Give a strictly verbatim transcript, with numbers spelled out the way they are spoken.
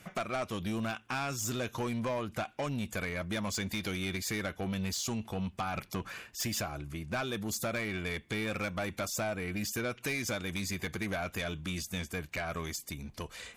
Ha parlato di una A S L coinvolta ogni tre. Abbiamo sentito ieri sera come nessun comparto si salvi, dalle bustarelle per bypassare liste d'attesa alle visite private al business del caro estinto.